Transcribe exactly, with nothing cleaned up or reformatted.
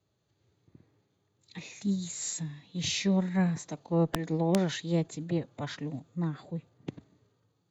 алиса еще раз такое предложишь я тебе пошлю нахуй